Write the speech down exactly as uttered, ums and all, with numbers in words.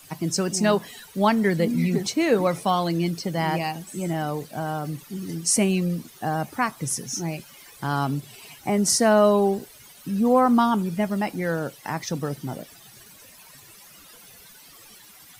And so it's yeah. no wonder that you too are falling into that, yes. you know, um, mm-hmm. same uh, practices. Right. Um, and so your mom, you've never met your actual birth mother.